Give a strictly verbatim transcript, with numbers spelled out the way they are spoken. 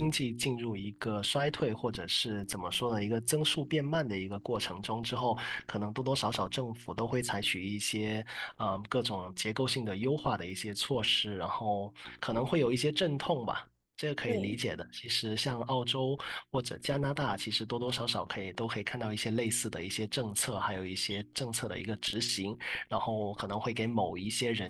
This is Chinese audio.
经济进入一个衰退，或者是怎么说呢，一个增速变慢的一个过程中之后，可能多多少少政府都会采取一些呃各种结构性的优化的一些措施，然后可能会有一些阵痛吧。这个可以理解的。其实像澳洲或者加拿大，其实多多少少可以都可以看到一些类似的一些政策，还有一些政策的一个执行，然后可能会给某一些人